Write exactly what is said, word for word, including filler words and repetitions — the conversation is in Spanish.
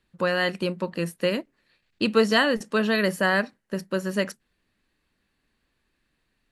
pueda el tiempo que esté y pues ya después regresar después de esa